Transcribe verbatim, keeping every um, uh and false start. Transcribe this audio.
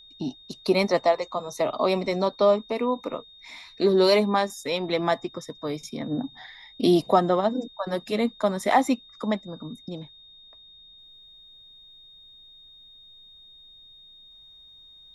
y, y quieren tratar de conocer, obviamente no todo el Perú, pero los lugares más emblemáticos se puede decir, ¿no? Y cuando vas, cuando quieren conocer, ah, sí, coméntame, coméntame, dime.